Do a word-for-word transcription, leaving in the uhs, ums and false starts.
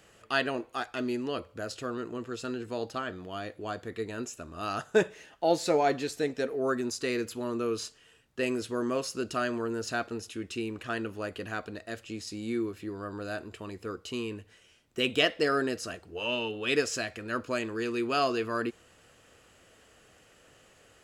I don't, I, I mean, look, best tournament win percentage of all time. Why why pick against them? Uh, also, I just think that Oregon State, it's one of those things where most of the time when this happens to a team, kind of like it happened to F G C U, if you remember that in twenty thirteen, they get there and it's like, whoa, wait a second, they're playing really well. They've already